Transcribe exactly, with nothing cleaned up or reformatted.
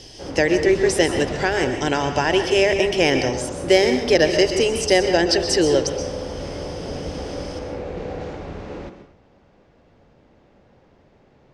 thirty-three percent with Prime on all body care and candles. Then get a fifteen stem bunch of tulips.